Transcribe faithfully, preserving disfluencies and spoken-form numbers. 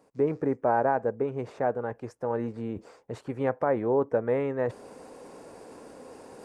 bem preparada, bem recheada na questão ali de, acho que vinha paiô também, né?